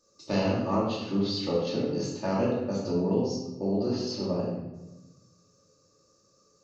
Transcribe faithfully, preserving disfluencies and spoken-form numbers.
Span arched roof structure is touted as the world's oldest surviving.